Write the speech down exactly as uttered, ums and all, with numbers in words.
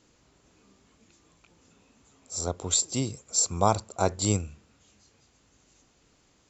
запусти смарт один